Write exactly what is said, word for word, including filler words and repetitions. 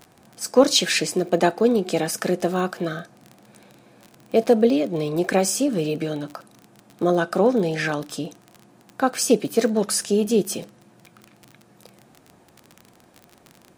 скорчившись на подоконнике раскрытого окна. Это бледный, некрасивый ребенок, малокровный и жалкий, как все петербургские дети.